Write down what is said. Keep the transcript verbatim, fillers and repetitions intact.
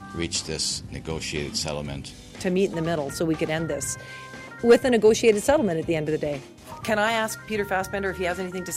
reach this negotiated settlement. To meet in the middle so we could end this with a negotiated settlement at the end of the day. Can I ask Peter Fassbender if he has anything to say?